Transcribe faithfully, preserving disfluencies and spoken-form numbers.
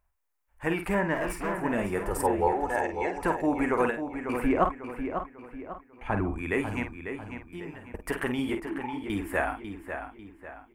هل كان أسلافنا يتصورون أن يلتقوا بالعلماء في أقرب حلوا إليهم؟ إن التقنية إيثاء